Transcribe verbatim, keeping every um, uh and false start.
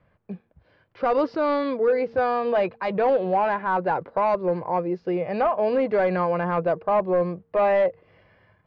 troublesome, worrisome. Like, I don't want to have that problem, obviously. And not only do I not want to have that problem, but